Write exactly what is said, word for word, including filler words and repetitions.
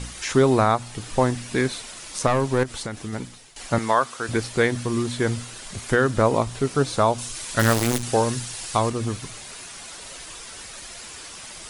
shrill laugh to point this sour grape sentiment and mark her disdain for Lucien, the fair Bella took herself and her lean form out of the room.